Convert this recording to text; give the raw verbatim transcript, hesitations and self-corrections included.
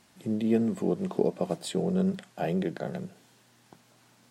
Indien wurden Kooperationen eingegangen.